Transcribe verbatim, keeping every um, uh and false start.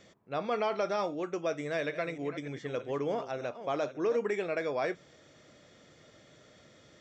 நம்ம நாட்டில் தான் ஓட்டு பார்த்தீங்கன்னா எலக்ட்ரானிக் ஓட்டிங் மிஷினில் போடுவோம். அதில் பல குளறுபடிகள் நடக்க வாய்ப்பு